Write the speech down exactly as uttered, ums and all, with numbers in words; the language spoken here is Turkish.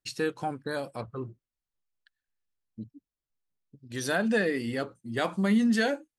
İşte komple akıl güzel de yap, yapmayınca